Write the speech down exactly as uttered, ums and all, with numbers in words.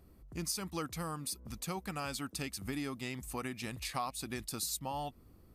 In simpler terms, the tokenizer takes video game footage and chops it into small,